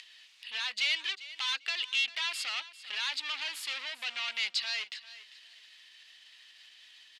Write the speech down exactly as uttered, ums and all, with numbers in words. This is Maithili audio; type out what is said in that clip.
राजेंद्र पाकल ईटा सँ राजमहल सेहो बनौने छथि।